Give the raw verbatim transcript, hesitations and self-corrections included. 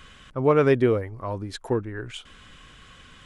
And what are they doing, all these courtiers?